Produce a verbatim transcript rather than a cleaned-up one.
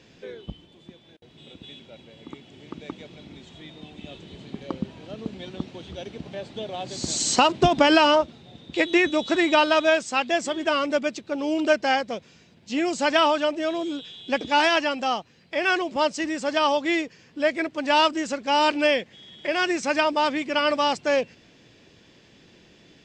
ਤੁਸੀਂ ਆਪਣੇ ਪ੍ਰਤੀਨਿਧ ਕਰ ਰਹੇ ਹੈਗੇ, ਤੁਸੀਂ ਲੈ ਕੇ ਆਪਣੇ ਮਿਨਿਸਟਰੀ ਨੂੰ ਜਾਂ ਕਿਸੇ ਜਿਹੜੇ ਉਹਨਾਂ ਨੂੰ ਮਿਲਣ ਦੀ ਕੋਸ਼ਿਸ਼ ਕਰਕੇ ਪ੍ਰੋਟੈਸਟ ਦਾ ਰਾਹ ਦਿੱਤਾ। ਸਭ ਤੋਂ ਪਹਿਲਾਂ ਕਿੰਨੀ ਦੁੱਖ ਦੀ ਗੱਲ ਹੈ ਸਾਡੇ ਸੰਵਿਧਾਨ ਦੇ ਵਿੱਚ ਕਾਨੂੰਨ ਦੇ ਤਹਿਤ ਜਿਹਨੂੰ ਸਜ਼ਾ ਹੋ ਜਾਂਦੀ ਉਹਨੂੰ ਲਟਕਾਇਆ ਜਾਂਦਾ, ਇਹਨਾਂ ਨੂੰ ਫਾਂਸੀ ਦੀ ਸਜ਼ਾ ਹੋ ਗਈ, ਲੇਕਿਨ ਪੰਜਾਬ ਦੀ ਸਰਕਾਰ ਨੇ ਇਹਨਾਂ ਦੀ ਸਜ਼ਾ ਮਾਫੀ ਕਰਾਉਣ ਵਾਸਤੇ